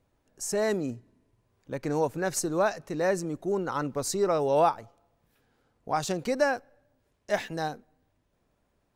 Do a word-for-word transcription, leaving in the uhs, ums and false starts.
سامي، لكن هو في نفس الوقت لازم يكون عن بصيرة ووعي. وعشان كده احنا